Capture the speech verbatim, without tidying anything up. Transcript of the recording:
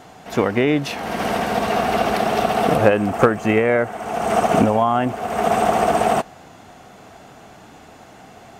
to our gauge. Go ahead and purge the air in the line.